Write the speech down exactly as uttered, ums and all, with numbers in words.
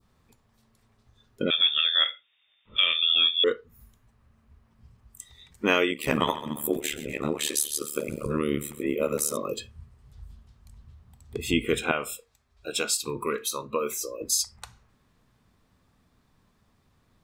Now you cannot, unfortunately, and I wish this was a thing, remove the other side. If you could have adjustable grips on both sides.